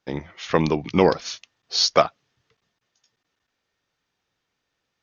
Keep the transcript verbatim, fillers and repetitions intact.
From the north, Sta.